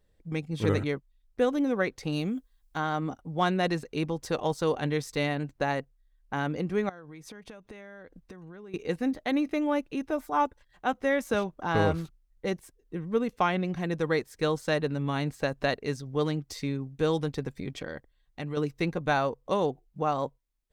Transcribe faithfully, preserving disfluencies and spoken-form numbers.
making sure right. that you're building the right team, um, one that is able to also understand that um, in doing our research out there, there really isn't anything like EthosLab out there. So um, it's really finding kind of the right skill set and the mindset that is willing to build into the future and really think about, oh, well,